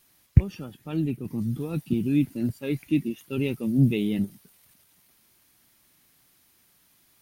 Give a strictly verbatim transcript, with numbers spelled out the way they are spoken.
Oso aspaldiko kontuak iruditzen zaizkit historia komun gehienak.